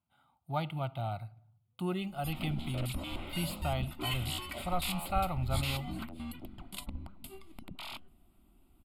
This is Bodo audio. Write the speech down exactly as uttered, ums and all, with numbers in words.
व्हाइट वाटार, टुरिं आरो केम्पिं, फ्रीस्टाइल आरो सरासनस्रा रंजानायाव